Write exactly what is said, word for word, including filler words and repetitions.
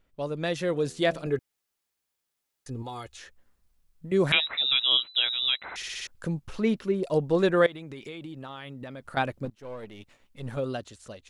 while the measure was yet under in March. New Hampshire completely obliterating the eighty-nine Democratic majority in her legislature.